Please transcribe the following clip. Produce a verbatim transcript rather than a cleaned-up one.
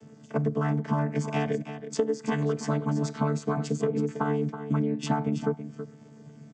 But the blind car is added. So this kind of looks like one of those car swatches that you would find when you're shopping for